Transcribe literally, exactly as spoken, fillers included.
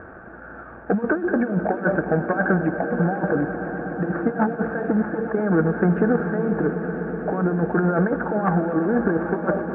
O motorista de um Corsa com placas de Cosmópolis descia a rua sete de setembro, no sentido centro, quando no cruzamento com a rua Luiz Leçoc,